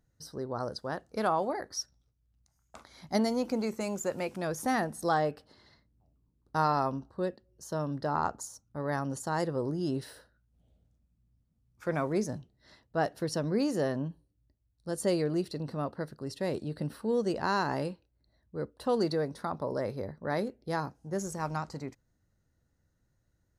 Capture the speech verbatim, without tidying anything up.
while it's wet, it all works. And then you can do things that make no sense, like um, put some dots around the side of a leaf for no reason. But for some reason, let's say your leaf didn't come out perfectly straight. You can fool the eye. We're totally doing trompe l'oeil here, right? Yeah, this is how not to do